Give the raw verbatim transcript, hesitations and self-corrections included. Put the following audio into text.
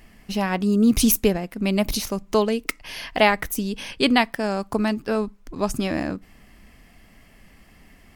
žádný jiný příspěvek mi nepřišlo tolik reakcí, jednak koment, vlastně